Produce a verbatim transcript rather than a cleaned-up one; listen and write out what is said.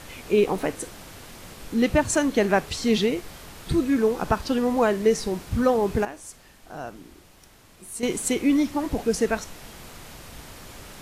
Et en fait, les personnes qu'elle va piéger, tout du long, à partir du moment où elle met son plan en place, euh, c'est uniquement pour que ces personnes